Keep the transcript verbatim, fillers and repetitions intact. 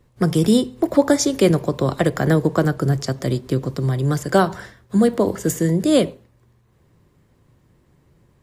まあ、下痢も交感神経のことはあるかな、動かなくなっちゃったりっていうこともありますが、もう一歩進んで、